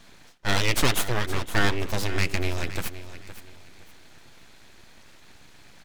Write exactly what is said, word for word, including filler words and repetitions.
Uh, you charge for it, no problem. It doesn't make any like difference.